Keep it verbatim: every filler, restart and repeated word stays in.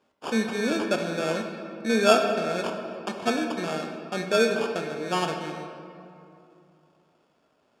Engineers of the North, New Yorkers, are coming to us on those from the lot of them.